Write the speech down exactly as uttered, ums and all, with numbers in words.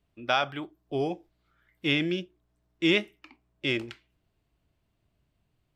W O M E N.